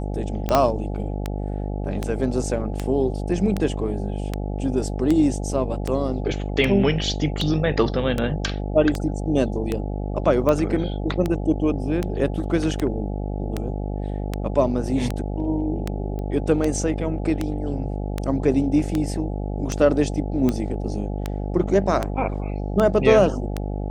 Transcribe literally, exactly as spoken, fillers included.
tens Metallica, tens Avenged Sevenfold, tens muitas coisas. Judas Priest, Sabaton. Pois porque tem então, muitos tipos de metal também, não é? Vários tipos de metal, yeah. Opá, eu basicamente, a banda que eu estou a dizer é tudo coisas que eu vou, estás a ver? Opá, mas isto eu também sei que é um bocadinho é um bocadinho difícil gostar deste tipo de música, estás a ver? Porque, epá, não é para toda yeah. a gente.